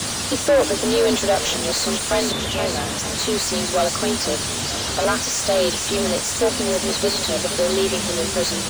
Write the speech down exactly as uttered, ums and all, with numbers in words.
He thought that the new introduction was some friend of the romance, the two seemed well acquainted. The latter stayed a few minutes talking with his visitor before leaving him in prison.